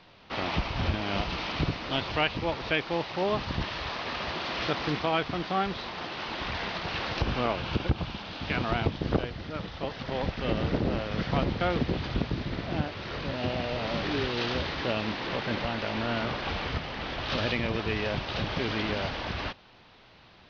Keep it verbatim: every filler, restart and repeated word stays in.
So, uh, nice fresh, what we say four four, just in five sometimes. Well, scan around today. That was what bought the five go at uh, um, what's in time down there. We're heading over the uh, to the uh,